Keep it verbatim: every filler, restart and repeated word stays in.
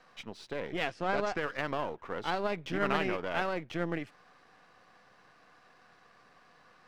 stage. Yeah, so I That's their M O, Chris. I like Germany. Even I know that. I like Germany